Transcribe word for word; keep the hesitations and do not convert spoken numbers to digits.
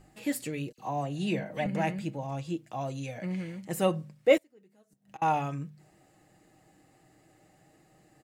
history all year, right? Mm-hmm. Black people all he- all year. Mm-hmm. And so basically because um,